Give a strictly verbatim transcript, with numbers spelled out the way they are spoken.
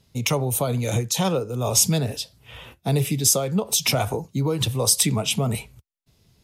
any trouble finding a hotel at the last minute. And if you decide not to travel, you won't have lost too much money.